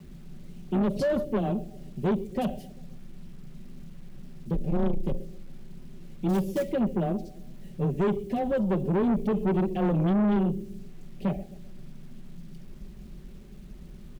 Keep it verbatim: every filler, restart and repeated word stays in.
In the first plant, they cut the growing tip. In the second plant, uh, they covered the growing tip with an aluminium cap.